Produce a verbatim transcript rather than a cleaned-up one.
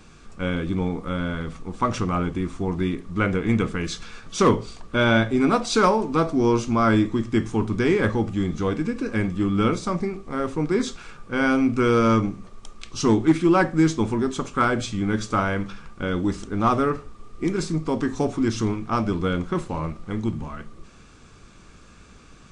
Uh, you know, uh, functionality for the Blender interface. So, uh, in a nutshell, that was my quick tip for today. I hope you enjoyed it and you learned something uh, from this. And um, so, if you like this, don't forget to subscribe. See you next time uh, with another interesting topic, hopefully soon. Until then, have fun and goodbye.